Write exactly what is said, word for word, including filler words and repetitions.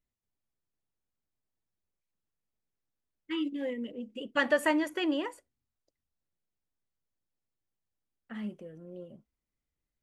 Ay, no, Dios mío. ¿Y y cuántos años tenías? Ay, Dios mío.